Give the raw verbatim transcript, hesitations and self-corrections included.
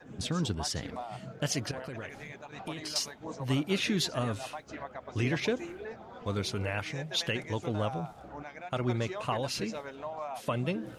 concerns are the same. That's exactly right. It's the issues of leadership, whether it's the national, state, local level. How do we make policy, funding,